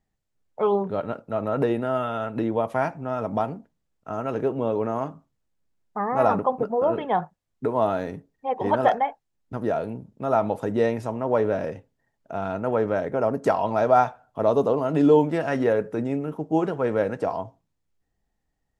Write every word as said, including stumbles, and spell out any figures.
Ừ. Rồi nó nó nó đi nó đi qua Pháp nó làm bánh. Đó, nó là cái ước mơ của nó. À, Nó làm công nó, việc mơ ước đi nhở. đúng rồi. Nghe cũng Thì hấp nó dẫn là đấy. hấp dẫn, nó làm một thời gian xong nó quay về. À, nó quay về cái đầu nó chọn lại ba, hồi đó tôi tưởng là nó đi luôn chứ ai về tự nhiên nó khúc cuối nó quay về nó chọn.